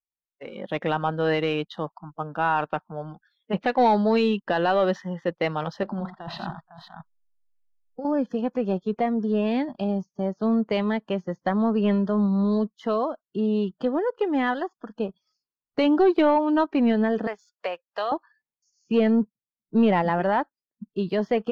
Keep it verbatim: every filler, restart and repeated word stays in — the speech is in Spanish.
eh, reclamando derechos con pancartas, como mu- está como muy calado a veces ese tema, no sé cómo está allá. Uy, fíjate que aquí también este es un tema que se está moviendo mucho y qué bueno que me hablas porque tengo yo una opinión al respecto. Sien- Mira, la verdad, y yo sé que